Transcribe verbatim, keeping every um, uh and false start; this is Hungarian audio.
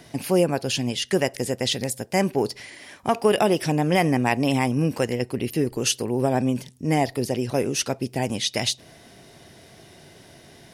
folyamatosan és következetesen ezt a tempót, akkor aligha nem lenne már néhány munkadélküli főkóstoló, valamint NER közeli hajós kapitány és test.